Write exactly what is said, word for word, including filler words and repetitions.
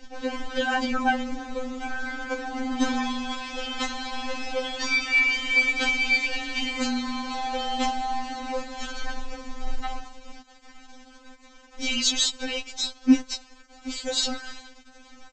Jezus spreekt met de verzacht.